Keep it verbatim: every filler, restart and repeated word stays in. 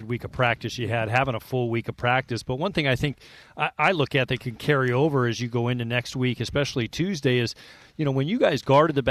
week of practice you had, having a full week of practice. But one thing I think I, I look at that can carry over as you go into next week, especially Tuesday, is, you know, when you guys guarded the